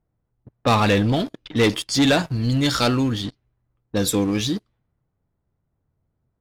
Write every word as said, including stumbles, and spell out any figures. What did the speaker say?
Parallèlement, il a étudié la minéralogie, la zoologie,